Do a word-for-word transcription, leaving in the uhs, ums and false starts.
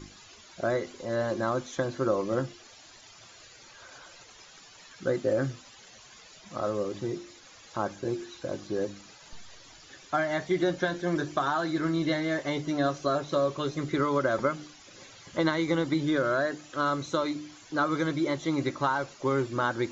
Alright, uh, now it's transferred over. Right there. Auto rotate. Hotfix. That's good. Alright, after you're done transferring the file, you don't need any anything else left, so close the computer or whatever. And now you're gonna be here, alright? Um, so now we're gonna be entering the class where's mod